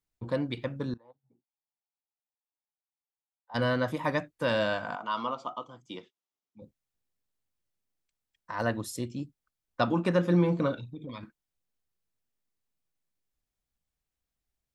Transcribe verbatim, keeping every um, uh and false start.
وكان بيحب ال أنا أنا في حاجات آه، أنا عمال أسقطها كتير. على جثتي. طب قول كده الفيلم يمكن أفتكره معاك.